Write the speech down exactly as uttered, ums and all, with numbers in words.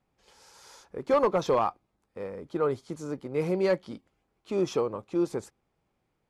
今日の箇所は、えー、昨日に引き続きネヘミヤ記きゅう章のきゅう節。